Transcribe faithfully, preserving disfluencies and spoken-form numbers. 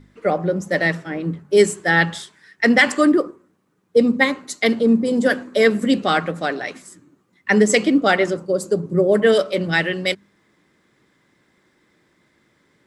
problems that I find is that, and that's going to impact and impinge on every part of our life. And the second part is, of course, the broader environment.